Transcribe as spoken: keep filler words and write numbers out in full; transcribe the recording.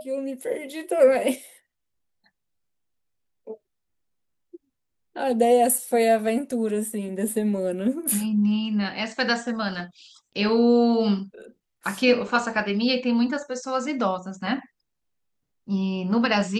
que eu me perdi também. Ah, daí essa foi a aventura, assim, da semana. Menina, essa foi da semana. Eu aqui eu faço academia e tem muitas pessoas idosas, né? E no Brasil